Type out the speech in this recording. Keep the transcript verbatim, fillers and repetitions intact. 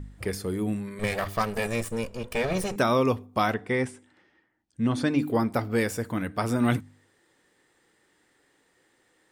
que soy un mega fan de Disney y que he visitado los parques no sé ni cuántas veces con el pase anual.